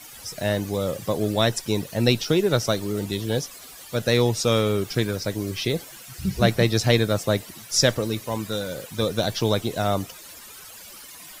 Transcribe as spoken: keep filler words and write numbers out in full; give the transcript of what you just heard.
and were but were white skinned, and they treated us like we were indigenous, but they also treated us like we were shit. Like they just hated us like separately from the the, the actual like um